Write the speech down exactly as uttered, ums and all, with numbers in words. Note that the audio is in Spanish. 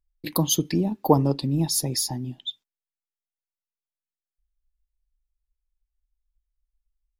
con su tía cuando tenía seis años.